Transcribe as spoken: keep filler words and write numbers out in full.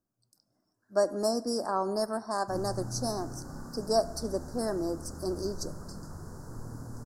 But maybe I'll never have another chance to get to the pyramids in Egypt.